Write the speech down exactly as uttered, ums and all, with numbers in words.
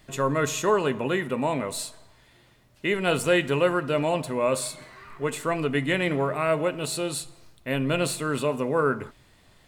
which are most surely believed among us, even as they delivered them unto us, which from the beginning were eyewitnesses and ministers of the word.